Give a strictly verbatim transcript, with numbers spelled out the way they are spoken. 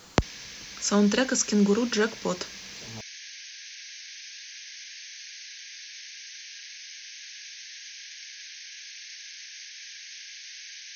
саундтрек из кенгуру джекпот